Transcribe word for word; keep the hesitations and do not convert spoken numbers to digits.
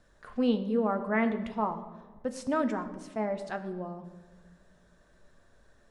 Queen, you are grand and tall, but Snowdrop is fairest of you all.